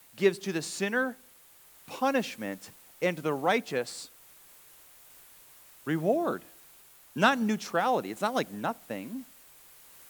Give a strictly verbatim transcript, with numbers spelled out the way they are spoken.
gives to the sinner punishment and to the righteous reward. Not neutrality. It's not like nothing.